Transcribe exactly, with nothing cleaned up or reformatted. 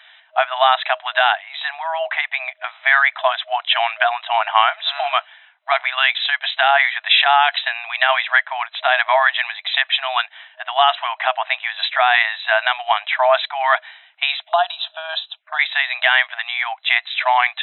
over the last couple of days, and we're all keeping a very close watch on Valentine Holmes, former rugby league superstar. He was with the Sharks, and we know his record at State of Origin was exceptional, and at the last World Cup I think he was Australia's uh, number one try scorer. He's played his first pre-season game for the New York Jets, trying to